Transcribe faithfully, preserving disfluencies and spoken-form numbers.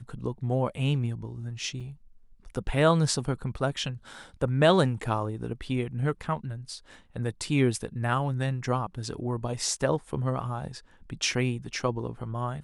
could look more amiable than she. But the paleness of her complexion, the melancholy that appeared in her countenance, and the tears that now and then dropped, as it were by stealth from her eyes, betrayed the trouble of her mind.